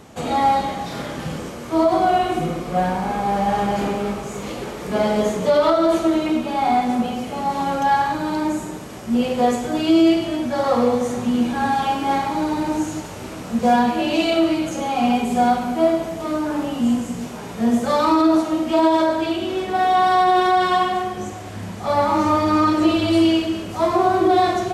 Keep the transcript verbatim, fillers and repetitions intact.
The heritage of faithfulness, the songs we godly lives. Oh, me, oh, that